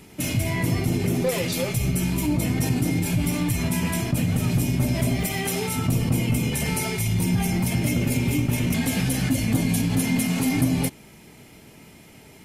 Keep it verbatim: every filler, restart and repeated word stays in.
Deze.